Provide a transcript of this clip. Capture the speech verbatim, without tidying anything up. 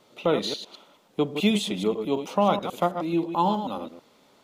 place, your beauty, your, your pride, the fact that you aren't none.